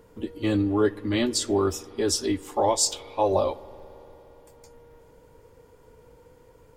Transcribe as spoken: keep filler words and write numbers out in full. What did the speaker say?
in Rick Mansworth as a Frost Hollow.